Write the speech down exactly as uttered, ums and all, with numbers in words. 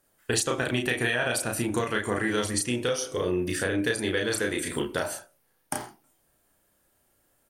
Esto permite crear hasta cinco recorridos distintos con diferentes niveles de dificultad.